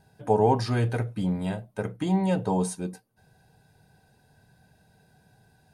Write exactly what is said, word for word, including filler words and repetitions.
Породжує терпіння, терпіння – досвід.